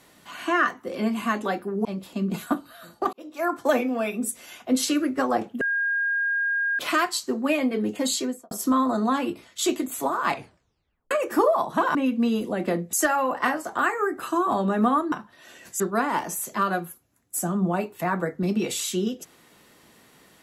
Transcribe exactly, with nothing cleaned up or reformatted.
hat, and it had like, and came down like airplane wings, and she would go like this, catch the wind, and because she was so small and light, she could fly. Kind of cool, huh? Made me like a, so as I recall, my mom dress out of some white fabric, maybe a sheet.